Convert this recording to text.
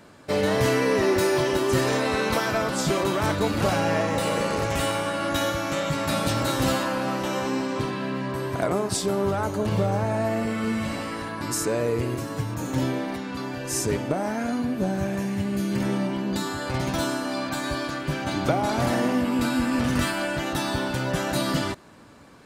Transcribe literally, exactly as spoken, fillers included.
Maar dat zo raar komt bij. En dat zo raar komt bij. Say, say bye bye. Bye.